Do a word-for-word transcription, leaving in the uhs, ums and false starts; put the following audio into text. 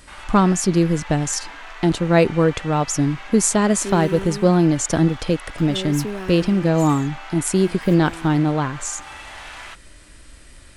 promised to do his best and to write word to Robson, who, satisfied with his willingness to undertake the commission, bade him go on and see if he could not find the lass.